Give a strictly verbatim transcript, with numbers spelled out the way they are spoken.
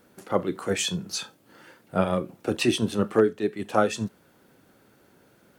public questions. Uh, petitions and approved deputation.